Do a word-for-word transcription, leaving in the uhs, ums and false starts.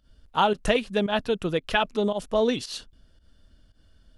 I'll take the matter to the captain of police.